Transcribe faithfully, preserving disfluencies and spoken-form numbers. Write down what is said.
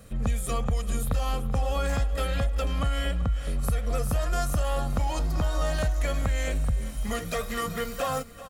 Не забудь с тобой, это лето мы за глаза назад будут малолетками. Мы так любим танцы.